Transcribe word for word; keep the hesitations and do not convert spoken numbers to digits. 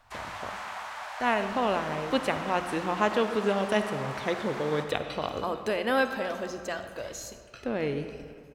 讲话。但后来不讲话之后，他就不知道再怎么开口跟我讲话了。哦，对，那位朋友会是这样的个性。对。